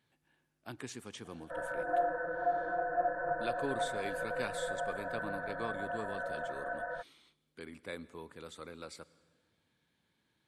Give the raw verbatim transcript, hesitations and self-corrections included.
anche se faceva molto freddo. La corsa e il fracasso spaventavano Gregorio due volte al giorno, per il tempo che la sorella sapeva.